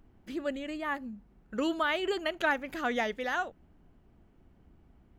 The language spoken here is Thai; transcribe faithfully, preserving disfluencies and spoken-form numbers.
พี่วันนี้หรือยังรู้ไหมเรื่องนั้นกลายเป็นข่าวใหญ่ไปแล้ว